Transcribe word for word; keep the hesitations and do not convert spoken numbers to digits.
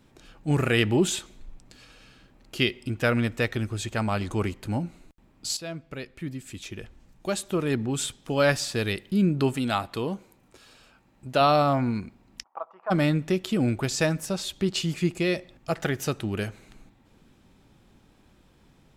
un rebus, che in termine tecnico si chiama algoritmo, sempre più difficile. Questo rebus può essere indovinato da praticamente chiunque senza specifiche attrezzature.